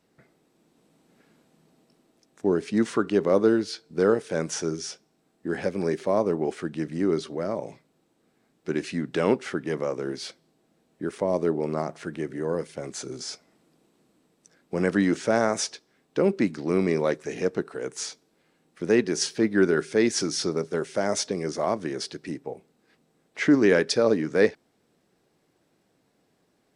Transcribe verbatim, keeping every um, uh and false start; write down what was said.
For if you forgive others their offenses, your heavenly Father will forgive you as well. But if you don't forgive others, your Father will not forgive your offenses. Whenever you fast, don't be gloomy like the hypocrites, for they disfigure their faces so that their fasting is obvious to people. Truly, I tell you, they